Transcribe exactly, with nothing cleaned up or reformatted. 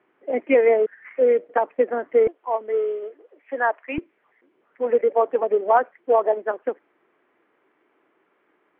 intérêt à présenter comme sénatrice pour le département de l'Ouest pour l'organisation.